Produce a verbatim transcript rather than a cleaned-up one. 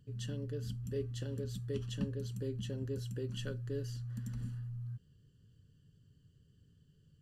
Big Chungus, Big Chungus, Big Chungus, Big Chungus, Big Chungus.